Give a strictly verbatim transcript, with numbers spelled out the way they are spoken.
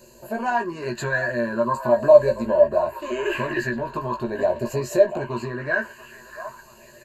Ferragni, cioè la nostra blogger di moda. Quindi sei molto molto elegante. Sei sempre così elegante?